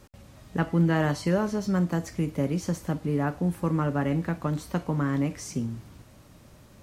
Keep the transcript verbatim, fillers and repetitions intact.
La ponderació dels esmentats criteris s'establirà conforme al barem que consta com a annex cinc.